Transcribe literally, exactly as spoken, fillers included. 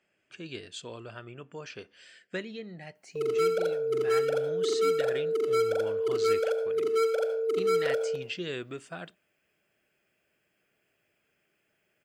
که سوال همینو باشه، ولی یه نتیجه ملموسی در این عنوان‌ها ذکر کنیم. این نتیجه به فرد